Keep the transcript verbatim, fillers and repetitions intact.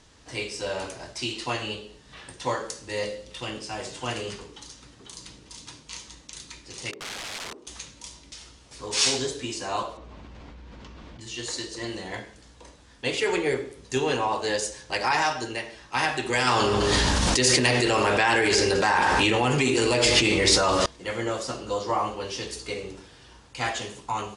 Takes a, a T twenty a torque bit, twenty, size twenty, to take. So we'll pull this piece out. This just sits in there. Make sure when you're doing all this, like I have the I have the ground disconnected on my batteries in the back. You don't want to be electrocuting yourself. You never know if something goes wrong when shit's getting catching on